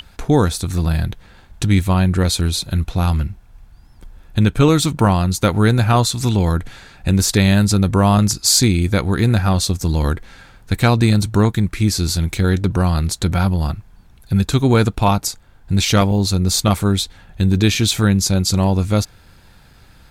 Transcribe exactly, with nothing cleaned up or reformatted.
poorest of the land, to be vine dressers and plowmen. And the pillars of bronze that were in the house of the Lord, and the stands and the bronze sea that were in the house of the Lord, the Chaldeans broke in pieces and carried the bronze to Babylon. And they took away the pots, and the shovels, and the snuffers, and the dishes for incense, and all the vessels.